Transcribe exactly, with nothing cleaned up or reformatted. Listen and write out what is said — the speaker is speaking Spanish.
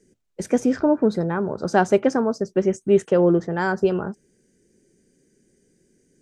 Es que así es como funcionamos. O sea, sé que somos especies disque evolucionadas y demás.